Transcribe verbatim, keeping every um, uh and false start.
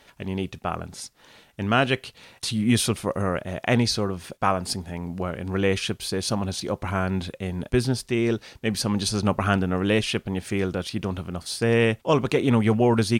and you need to balance. In magic, it's useful for uh, any sort of balancing thing, where in relationships, say someone has the upper hand in a business deal, maybe someone just has an upper hand in a relationship and you feel that you don't have enough say. All about get, you know, your word is